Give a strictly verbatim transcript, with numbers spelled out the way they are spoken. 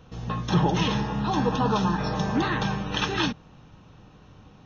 Hold the plug on that. Now.